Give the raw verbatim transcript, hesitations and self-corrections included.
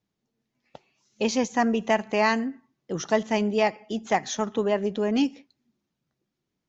Ez esan bitartean, Euskaltzaindiak hitzak sortu behar dituenik?